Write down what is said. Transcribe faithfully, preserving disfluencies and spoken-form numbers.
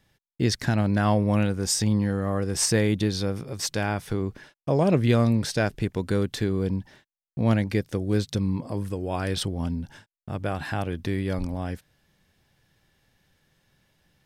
he's kind of now one of the senior or the sages of, of staff who a lot of young staff people go to and want to get the wisdom of the wise one about how to do young life.